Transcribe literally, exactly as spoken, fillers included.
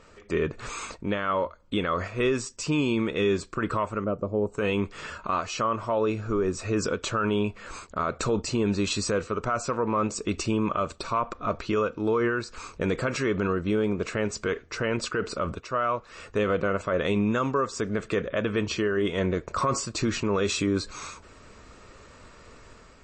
did. Now, you know, his team is pretty confident about the whole thing. Uh, Sean Hawley, who is his attorney, uh, told T M Z, she said, for the past several months, a team of top appellate lawyers in the country have been reviewing the transp- transcripts of the trial. They have identified a number of significant evidentiary and constitutional issues